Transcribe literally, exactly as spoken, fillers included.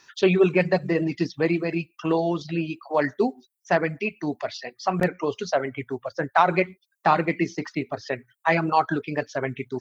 So you will get that then it is very, very closely equal to seventy-two percent, somewhere close to seventy-two percent. Target, target is sixty percent. I am not looking at seventy-two